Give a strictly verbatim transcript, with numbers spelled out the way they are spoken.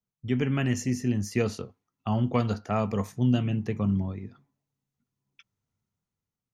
Yo permanecí silencioso, aun cuando estaba profundamente conmovido.